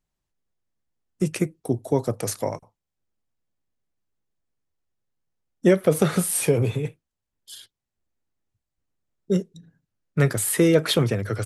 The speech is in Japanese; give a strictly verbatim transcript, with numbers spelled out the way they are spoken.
え、結構怖かったっすか？やっぱそうっすよね。え、なんか誓約書みたいなの書か